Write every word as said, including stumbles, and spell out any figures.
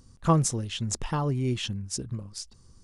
consolations, palliations at most.